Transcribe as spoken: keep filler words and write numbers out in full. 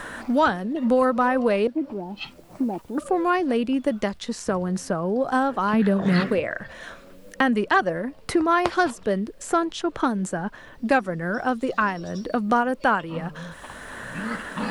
One bore by way of address letter for my lady the Duchess so-and-so of I don't know where, and the other to my husband Sancho Panza, governor of the island of Barataria.